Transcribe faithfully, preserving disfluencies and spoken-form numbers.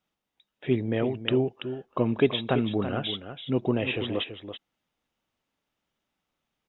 Fill meu, tu, com que ets tan bonaç, no coneixes les